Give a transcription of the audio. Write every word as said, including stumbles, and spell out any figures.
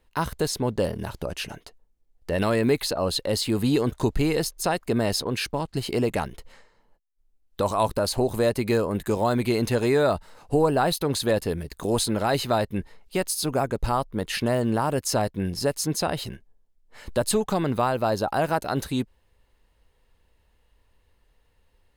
Achtes Modell nach Deutschland. Der neue Mix aus S U V und Coupé ist zeitgemäß und sportlich elegant. Doch auch das hochwertige und geräumige Interieur, hohe Leistungswerte mit großen Reichweiten, jetzt sogar gepaart mit schnellen Ladezeiten, setzen Zeichen. Dazu kommen wahlweise Allradantrieb,